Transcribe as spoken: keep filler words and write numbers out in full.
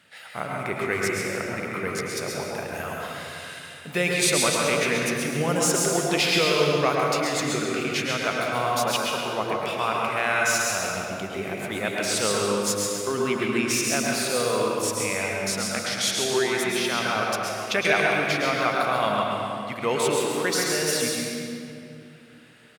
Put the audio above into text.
I'm gonna get crazy here. I'm gonna get crazy because I want that now. Thank you so much, patrons. If you want to support the show, Rocketeers, you can go to patreon.com slash Purple Rocket Podcast. Uh, you can get the ad-free episodes, early release episodes, and some extra stories and shout out. Check it out, patreon dot com. You can also, for Christmas, you can